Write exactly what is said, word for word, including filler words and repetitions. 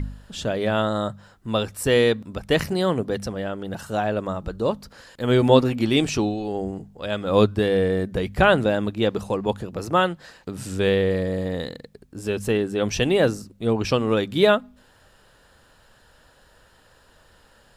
שהיה מרצה בטכניון, הוא בעצם היה מן אחראי על המעבדות. הם היו מאוד רגילים שהוא היה מאוד דייקן, והיה מגיע בכל בוקר בזמן, וזה יוצא, זה יום שני, אז יום ראשון הוא לא הגיע.